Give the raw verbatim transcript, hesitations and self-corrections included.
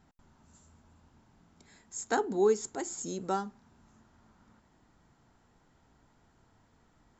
с тобой спасибо